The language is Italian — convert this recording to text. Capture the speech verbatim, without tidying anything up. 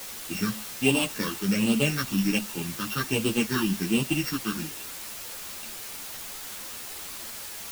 Viene accolto da una donna che gli racconta ciò che aveva voluto Beatrice per lui.